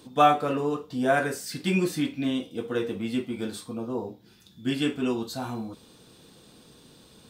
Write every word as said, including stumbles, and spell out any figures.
దుబ్బాకలో TRS sitting సీట్ని ఎప్పుడైతే BJP గెలుచుకున్నదో బీజేపీలో ఉత్సాహం